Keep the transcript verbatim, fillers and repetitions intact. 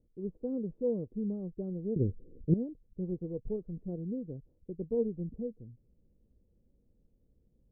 It was found ashore a few miles down the river, and there was a report from Chattanooga that the boat had been taken.